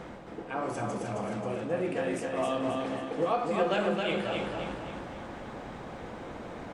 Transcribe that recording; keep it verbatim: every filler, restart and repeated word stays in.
I was out of time, but in any case, um, we're up to the eleventh income.